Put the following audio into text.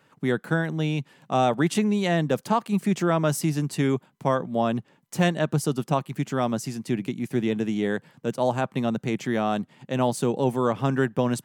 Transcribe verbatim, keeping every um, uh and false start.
We are currently uh, reaching the end of Talking Futurama Season two, Part one. ten episodes of Talking Futurama Season two to get you through the end of the year. That's all happening on the Patreon. And also over one hundred bonus